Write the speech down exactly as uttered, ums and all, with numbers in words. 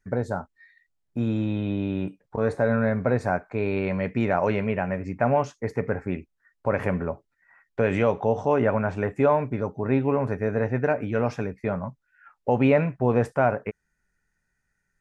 empresa y puedo estar en una empresa que me pida, oye, mira, necesitamos este perfil, por ejemplo. Entonces yo cojo y hago una selección, pido currículums, etcétera, etcétera, y yo lo selecciono. O bien puedo estar